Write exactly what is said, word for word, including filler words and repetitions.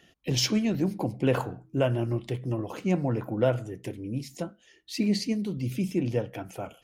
El sueño de un complejo, la nanotecnología molecular determinista, sigue siendo difícil de alcanzar.